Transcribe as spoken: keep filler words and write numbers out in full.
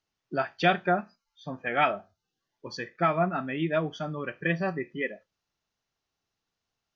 Las charcas son cegadas, o se excavan a medida usando represas de tierra.